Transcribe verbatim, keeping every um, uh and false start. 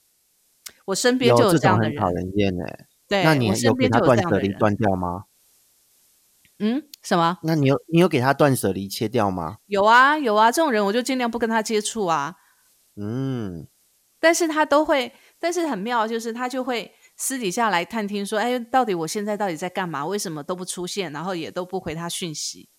我身边就有这样的人，有这种很讨人厌欸。对，那你有给他断舍离断掉吗？嗯，什么？那你有你有给他断舍离切掉吗？有啊有啊，这种人我就尽量不跟他接触啊。嗯，但是他都会，但是很妙，就是他就会私底下来探听说，哎，到底我现在到底在干嘛？为什么都不出现？然后也都不回他讯息。